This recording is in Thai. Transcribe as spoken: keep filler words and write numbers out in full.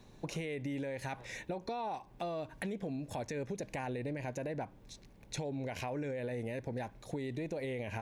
โอเคดีเลยครับแล้วก็เอออันนี้ผมขอเจอผู้จัดการเลยได้ไหมครับจะได้แบบชมกับเขาเลยอะไรอย่างเงี้ยผมอยากคุยด้วยตัวเองอะครับ